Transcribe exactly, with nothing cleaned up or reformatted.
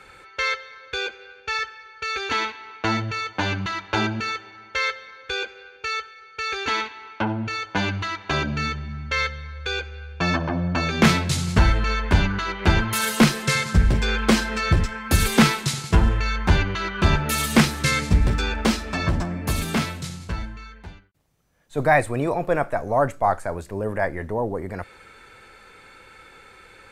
So guys, when you open up that large box that was delivered at your door, what you're gonna